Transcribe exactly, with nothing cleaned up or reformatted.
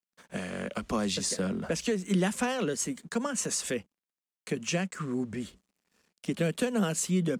euh, a pas agi parce que, seul. Parce que l'affaire, là, c'est comment ça se fait que Jack Ruby, qui est un tenancier de